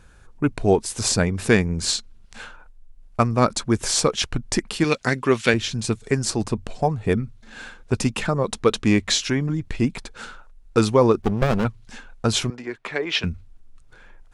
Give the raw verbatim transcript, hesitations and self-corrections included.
reports the same things, and that with such particular aggravations of insult upon him, that he cannot but be extremely piqued, as well at the manner as from the occasion.